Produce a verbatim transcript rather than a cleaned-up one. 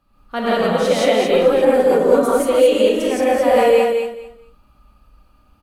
அந்த மனுஷன்